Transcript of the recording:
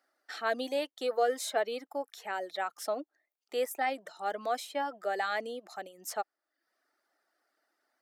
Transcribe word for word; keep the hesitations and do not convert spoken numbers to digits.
हामीले केवल शरीरको ख्याल राख्छौँ, त्यसलाई धर्मस्य गलानीः भनिन्छ।